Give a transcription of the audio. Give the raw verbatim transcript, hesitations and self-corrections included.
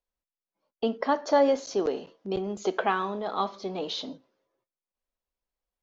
Inkata Yasiwe means the crown of the nation.